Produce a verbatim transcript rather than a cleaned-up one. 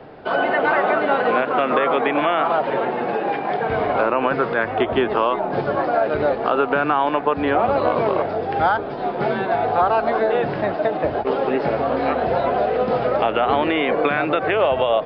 National day को दिन में हेरौँ है त त्यहाँ के के छ। आज बिहान आउनु पर्ने हो। आज आउने प्लान त थियो, अब